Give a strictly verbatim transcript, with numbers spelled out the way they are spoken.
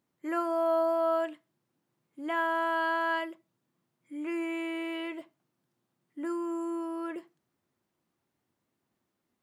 lol, lal, lul, lul.